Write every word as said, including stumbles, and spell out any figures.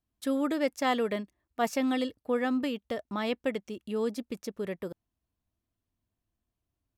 ചൂടു വെച്ചാലുടൻ വശങ്ങളിൽ കുഴമ്പ് ഇട്ട് മയപ്പെടുത്തി യോജിപ്പിച്ച് പുരട്ടുക